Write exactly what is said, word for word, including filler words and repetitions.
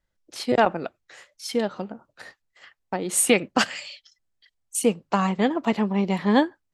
เชื่อมันเหรอเชื่อเขาเหรอไปเสี่ยงตายเสี่ยงตายนั่นน่ะไปทำไมเนี่ยฮะ